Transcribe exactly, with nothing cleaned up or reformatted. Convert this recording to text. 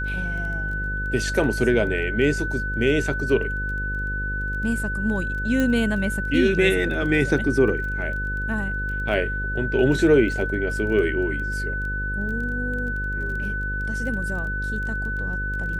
へでしかもそれがね名作名作揃い。名作もう有名な名作。有名な名作揃い、はいはいはい。本当面白い作品がすごい多いですよ。お、うん、え私でもじゃあ聞いたことあったり